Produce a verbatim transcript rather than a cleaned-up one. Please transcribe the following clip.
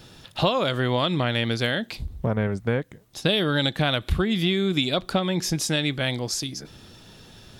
Hello, everyone. My name is Eric. My name is Nick. Today, we're going to kind of preview the upcoming Cincinnati Bengals season.